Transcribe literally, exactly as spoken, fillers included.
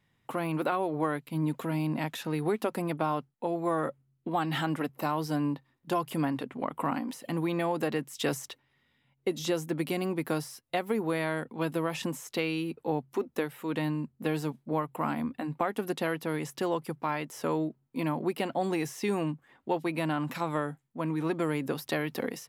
Ukraine, with our work in Ukraine, actually, we're talking about over one hundred thousand documented war crimes. And we know that it's just it's just the beginning, because everywhere where the Russians stay or put their foot in, there's a war crime. And part of the territory is still occupied. So, you know, we can only assume what we're going to uncover when we liberate those territories.